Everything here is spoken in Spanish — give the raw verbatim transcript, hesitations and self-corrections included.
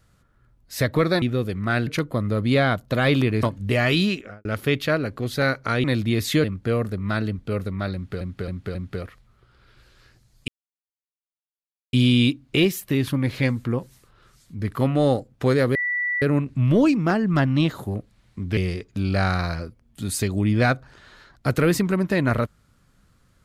¿Se acuerdan de Malcho cuando había tráileres? No, de ahí a la fecha la cosa hay en el dieciocho en peor, de mal, en peor, de mal, en peor, en peor, en peor, en peor. Y este es un ejemplo de cómo puede haber un muy mal manejo de la seguridad a través simplemente de narrativa.